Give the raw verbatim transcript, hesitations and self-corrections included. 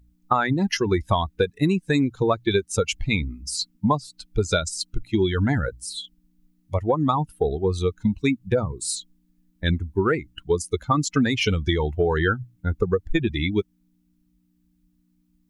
I naturally thought that anything collected at such pains must possess peculiar merits, but one mouthful was a complete dose, and great was the consternation of the old warrior at the rapidity with